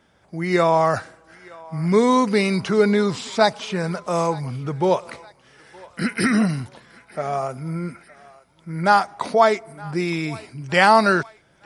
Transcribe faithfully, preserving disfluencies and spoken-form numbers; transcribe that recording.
We are moving to a new section of the book. uh, n- not quite the downer